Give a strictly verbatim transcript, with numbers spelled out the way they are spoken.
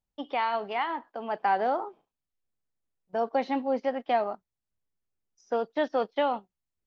क्या हो गया तुम बता दो। दो क्वेश्चन पूछ रहे तो क्या हुआ? सोचो सोचो।